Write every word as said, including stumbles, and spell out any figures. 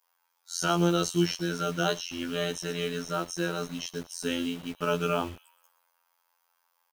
Самой насущной задачей является реализация различных целей и программ.